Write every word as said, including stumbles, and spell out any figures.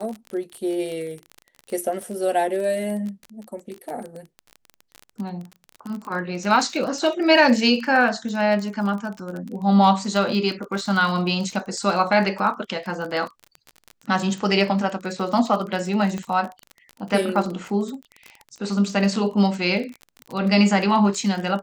porque questão do fuso horário é, é complicado. É, concordo, Isa. Eu acho que a sua primeira dica, acho que já é a dica matadora. O home office já iria proporcionar um ambiente que a pessoa, ela vai adequar, porque é a casa dela. A gente poderia contratar pessoas não só do Brasil, mas de fora, até por causa Sim, do fuso. As pessoas não precisariam se locomover, organizariam a rotina dela,